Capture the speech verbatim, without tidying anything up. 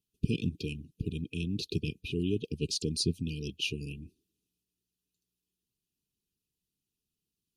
Patenting put an end to that period of extensive knowledge sharing.